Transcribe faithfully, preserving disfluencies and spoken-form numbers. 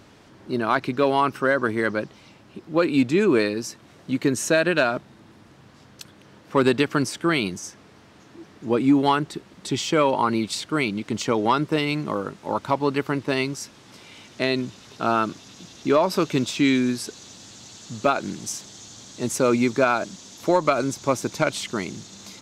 You know, I could go on forever here, but what you do is you can set it up for the different screens, what you want to show on each screen. You can show one thing or, or a couple of different things. And um, you also can choose buttons. And so you've got four buttons plus a touch screen.